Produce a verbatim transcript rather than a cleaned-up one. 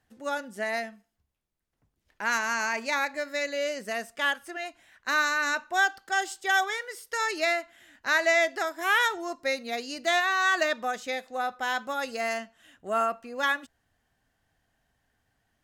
błądzę. A jak wylezę z karczmy, a pod kościołem stoję, ale do chałupy nie idę, ale bo się chłopa boję. Łopiłam